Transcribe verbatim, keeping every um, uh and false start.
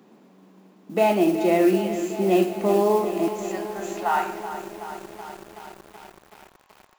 Ben and Jerry's Snapple and Silver Slide.